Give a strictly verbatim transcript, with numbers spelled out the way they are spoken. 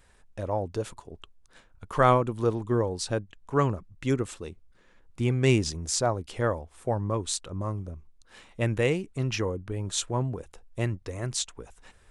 at all difficult. A crowd of little girls had grown up beautifully, the amazing Sally Carrol foremost among them, and they enjoyed being swum with and danced with.